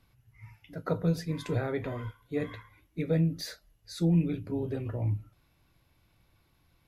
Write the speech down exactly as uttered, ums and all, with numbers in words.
The couple seems to have it all, yet events soon will prove them wrong.